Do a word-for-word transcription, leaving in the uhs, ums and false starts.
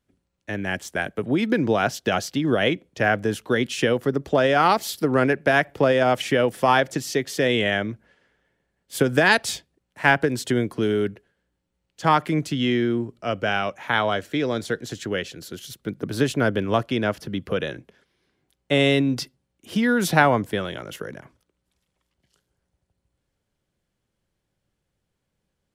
And that's that. But we've been blessed, Dusty, right, to have this great show for the playoffs, the Run It Back playoff show, five to six a.m. So that happens to include talking to you about how I feel on certain situations. So it's just been the position I've been lucky enough to be put in. And here's how I'm feeling on this right now.